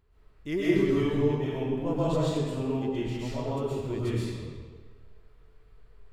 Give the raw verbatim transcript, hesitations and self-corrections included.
এই দৈর্ঘ্য এবং পূর্বাভাসের জন্য এটি সমালোচিত হয়েছিল।